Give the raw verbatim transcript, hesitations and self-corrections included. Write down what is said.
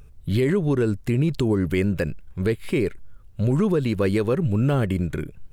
எழுவுறல் திணிதோள் வேந்தன் வெஃறேர் முழுவலி வயவர் முன்னாடின்று